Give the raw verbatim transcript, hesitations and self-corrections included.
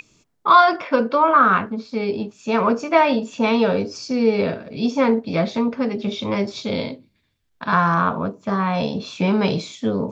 哦，可多啦，就是以前我记得以前有一次印象比较深刻的就是那次啊、我在学美术。